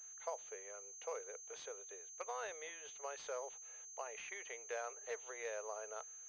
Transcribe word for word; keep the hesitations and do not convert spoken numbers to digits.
coffee and toilet facilities, but I amused myself by shooting down every airliner